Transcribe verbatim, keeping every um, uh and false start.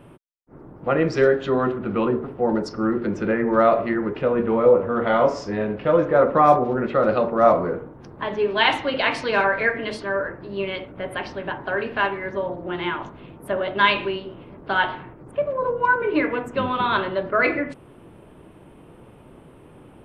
My name is Eric George with the Building Performance Group, and today we're out here with Kelly Doyle at her house, and Kelly's got a problem we're going to try to help her out with. I do. Last week, actually, our air conditioner unit, that's actually about thirty-five years old, went out. So at night we thought, it's getting a little warm in here, what's going on? And the breaker